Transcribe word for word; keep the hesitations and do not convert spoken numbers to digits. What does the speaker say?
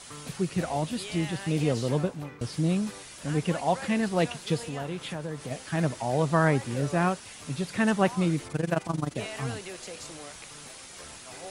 if we could all just do just maybe a little bit more listening, and we could all kind of like just let each other get kind of all of our ideas out and just kind of like maybe put it up on like a, on a